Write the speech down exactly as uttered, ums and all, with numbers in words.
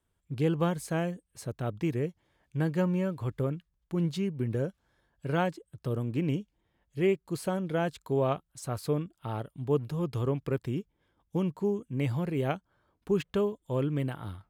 ᱜᱮᱞᱵᱟᱨ ᱥᱟᱭ ᱥᱚᱛᱟᱵᱫᱤ ᱨᱮ ᱱᱟᱜᱟᱢᱤᱭᱟᱹ ᱜᱷᱚᱴᱚᱱ ᱯᱩᱧᱡᱤ ᱵᱤᱸᱰᱟ ᱨᱟᱡᱽᱛᱚᱨᱚᱝᱜᱤᱱᱤ ᱨᱮ ᱠᱩᱥᱟᱱ ᱨᱟᱡᱽ ᱠᱚᱣᱟᱜ ᱥᱟᱥᱚᱱ ᱟᱨ ᱵᱳᱫᱽᱫᱷᱚ ᱫᱷᱚᱨᱚᱢ ᱯᱨᱚᱛᱤ ᱩᱱᱠᱩ ᱱᱮᱦᱚᱨ ᱨᱮᱭᱟᱜ ᱯᱩᱥᱴᱟᱹᱣ ᱚᱞ ᱢᱮᱱᱟᱜᱼᱟ ᱾